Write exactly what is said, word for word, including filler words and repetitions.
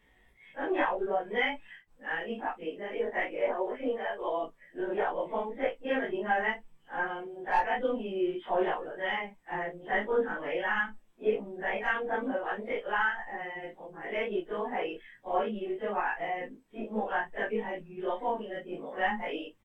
咁郵輪咧，誒呢十年咧呢、呢個世紀好興嘅一個旅遊嘅方式，因為點解咧？誒、嗯、大家中意坐郵輪咧，誒唔使搬行李啦，亦唔使擔心去揾食啦，誒同埋咧亦都係可以即係話誒節目啦，特別係娛樂方面嘅節目咧係